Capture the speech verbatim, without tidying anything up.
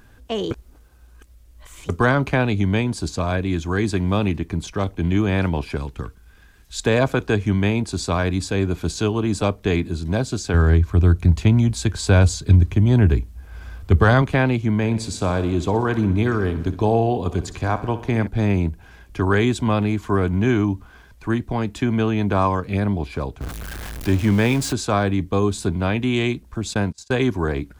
A. The Brown County Humane Society is raising money to construct a new animal shelter. Staff at the Humane Society say the facility's update is necessary for their continued success in the community. The Brown County Humane Society is already nearing the goal of its capital campaign to raise money for a new three point two million dollars animal shelter. The Humane Society boasts a ninety-eight percent save rate